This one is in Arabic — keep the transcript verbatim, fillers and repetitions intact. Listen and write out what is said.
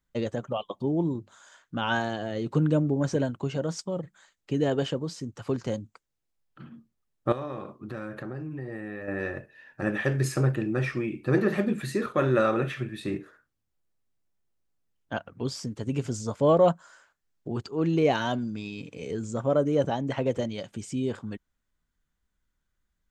حاجة تاكله على طول، مع يكون جنبه مثلا كشر اصفر كده يا باشا، بص انت فول تانك. اه ده كمان آه، انا بحب السمك المشوي. طب انت بتحب الفسيخ ولا مالكش في الفسيخ؟ أه، بص انت تيجي في الزفارة وتقول لي يا عمي الزفارة ديت عندي حاجة تانية، فسيخ